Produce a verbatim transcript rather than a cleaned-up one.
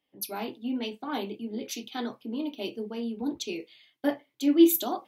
right? You may find that you literally cannot communicate the way you want to. But do we stop?